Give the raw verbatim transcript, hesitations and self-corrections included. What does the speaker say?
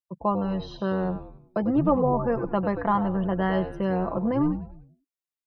виконуєш одні вимоги, у тебе екрани виглядають одним